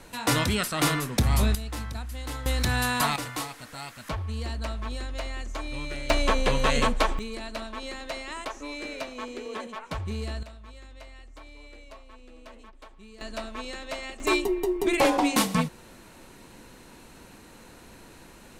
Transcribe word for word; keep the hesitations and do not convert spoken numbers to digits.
Novinha sarrando no pau. Oi, vem que tá fenomenal. Taca, taca, taca. E a novinha vem assim. E a novinha vem assim. E a novinha vem assim. E a novinha vem assim.